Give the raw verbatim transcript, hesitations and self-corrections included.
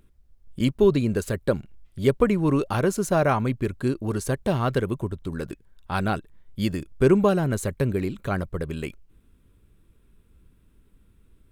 இப்போது இந்த சட்டம் எப்படி ஒரு அரசு சாரா அமைப்பிற்கு ஒரு சட்ட ஆதரவு கொடுத்துள்ளது, ஆனால் இது பெரும்பாலான சட்டங்களில் காணப்படவில்லை.